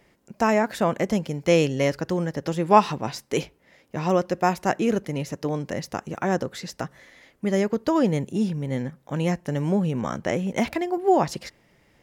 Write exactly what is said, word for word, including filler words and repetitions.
Tämä jakso on etenkin teille, jotka tunnette tosi vahvasti ja haluatte päästä irti niistä tunteista ja ajatuksista, mitä joku toinen ihminen on jättänyt muhimaan teihin, ehkä niin kuin vuosiksi.